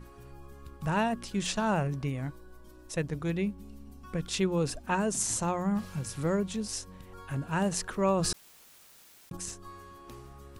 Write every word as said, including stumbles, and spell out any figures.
"That you shall, dear," said the goody, but she was as sour as verjuice and as cross.